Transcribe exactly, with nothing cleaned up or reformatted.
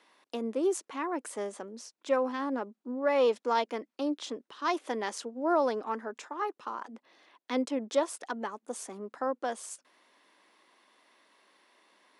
In these paroxysms, Johanna raved like an ancient pythoness whirling on her tripod, and to just about the same purpose.